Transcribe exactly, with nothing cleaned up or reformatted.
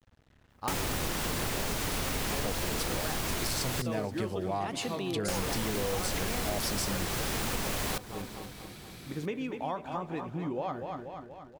I This is something so that'll give a lot that during deals, during off-season. Because maybe you are confident in who you are.